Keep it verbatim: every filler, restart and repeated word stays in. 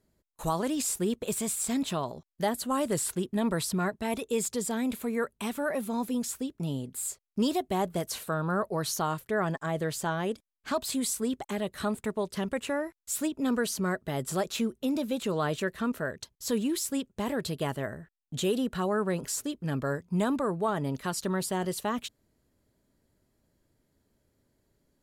Quality sleep is essential. That's why the Sleep Number Smart Bed is designed for your ever-evolving sleep needs. Need a bed that's firmer or softer on either side? Helps you sleep at a comfortable temperature? Sleep Number Smart Beds let you individualize your comfort, so you sleep better together. J D Power ranks Sleep Number number one in customer satisfaction.